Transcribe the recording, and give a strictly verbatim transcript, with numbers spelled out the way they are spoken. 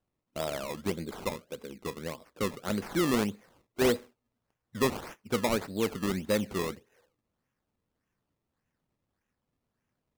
uh, given the start that they're going off. Because I'm assuming if this device were to be invented